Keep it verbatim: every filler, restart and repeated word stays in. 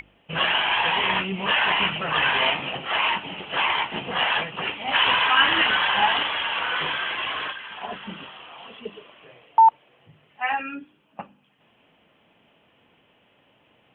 Kasi mo kasi ba? Um